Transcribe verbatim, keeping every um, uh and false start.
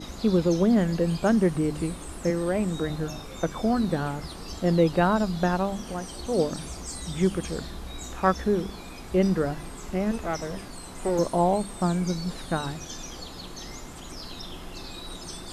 He was a wind and thunder deity, a rain-bringer, a corn god, and a god of battle like Thor, Jupiter, Tarku, Indra, and others, who were all sons of the sky.